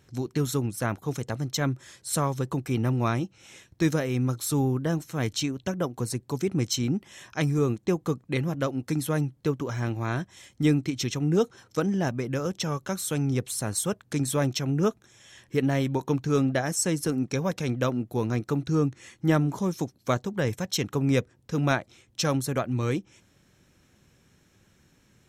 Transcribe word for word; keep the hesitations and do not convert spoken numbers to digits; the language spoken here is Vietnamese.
vụ tiêu dùng giảm không phẩy tám phần trăm so với cùng kỳ năm ngoái. Tuy vậy, mặc dù đang phải chịu tác động của dịch covid mười chín, ảnh hưởng tiêu cực đến hoạt động kinh doanh, tiêu thụ hàng hóa, nhưng thị trường trong nước vẫn là bệ đỡ cho các doanh nghiệp sản xuất, kinh doanh trong nước. Hiện nay, Bộ Công Thương đã xây dựng kế hoạch hành động của ngành công thương nhằm khôi phục và thúc đẩy phát triển công nghiệp, thương mại trong giai đoạn mới.